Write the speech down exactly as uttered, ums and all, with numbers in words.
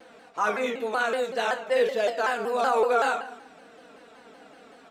अभी तुम्हारे जाते शैतान हुआ होगा।